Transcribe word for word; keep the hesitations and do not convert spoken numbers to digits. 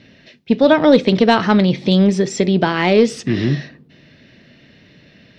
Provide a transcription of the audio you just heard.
People don't really think about how many things the city buys. Mm-hmm.